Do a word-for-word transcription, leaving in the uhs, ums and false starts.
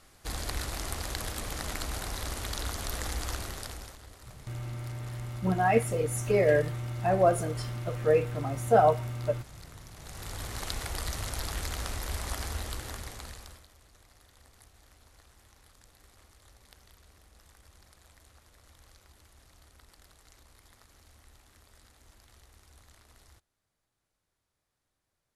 When I say scared, I wasn't afraid for myself, but